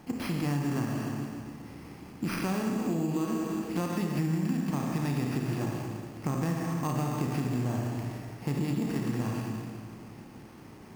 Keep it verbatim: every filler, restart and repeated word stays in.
Hepsi geldiler. İsrail oğulları Rab'be gönüllü takdime getirdiler. Rab'be azap getirdiler. Hediye getirdiler.